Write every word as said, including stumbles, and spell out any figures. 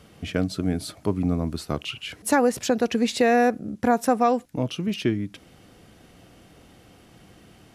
miesięcy, więc powinno nam wystarczyć. Cały sprzęt oczywiście pracował? No oczywiście i